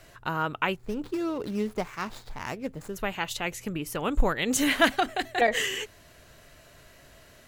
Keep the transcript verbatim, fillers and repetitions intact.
Um, I think you used a hashtag. This is why hashtags can be so important. Sure.